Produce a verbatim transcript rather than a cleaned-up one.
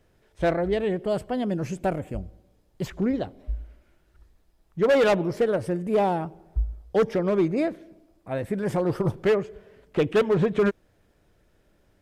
ferroviarias de toda España menos esta región, excluida. Yo voy a ir a Bruselas el día ocho, nueve y diez a decirles a los europeos que qué hemos hecho en el...